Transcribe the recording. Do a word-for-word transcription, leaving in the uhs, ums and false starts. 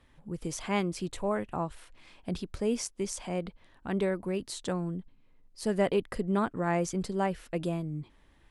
With his hands he tore it off, and he placed this head under a great stone, so that it could not rise into life again.